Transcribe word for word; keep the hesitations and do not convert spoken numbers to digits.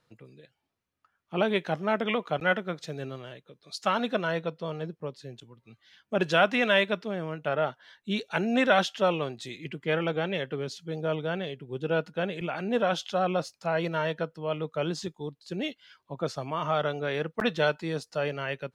ఉంటుంది. అలాగే కర్ణాటకలో కర్ణాటకకు చెందిన నాయకత్వం, స్థానిక నాయకత్వం అనేది ప్రోత్సహించబడుతుంది. మరి జాతీయ నాయకత్వం ఏమంటారా? ఈ అన్ని రాష్ట్రాల్లోంచి ఇటు కేరళ కానీ, అటు వెస్ట్ బెంగాల్ కానీ, ఇటు గుజరాత్ కానీ, ఇలా అన్ని రాష్ట్రాల స్థాయి నాయకత్వాలు కలిసి కూర్చుని ఒక సమాహారంగా ఏర్పడి జాతీయ స్థాయి నాయకత్వం